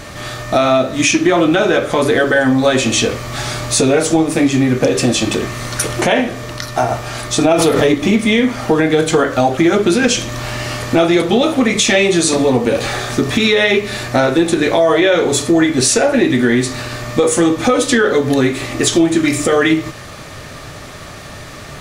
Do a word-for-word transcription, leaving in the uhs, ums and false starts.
uh, you should be able to know that because of the air-bearing relationship. So that's one of the things you need to pay attention to. Okay? Uh, so now there's our A P view. We're going to go to our L P O position. Now the obliquity changes a little bit. The P A, uh, then to the R E O, it was forty to seventy degrees, but for the posterior oblique, it's going to be thirty